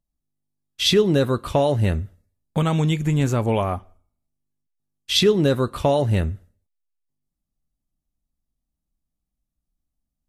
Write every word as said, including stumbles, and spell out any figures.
She'll never call him. Ona mu nikdy nezavolá. She'll never call him.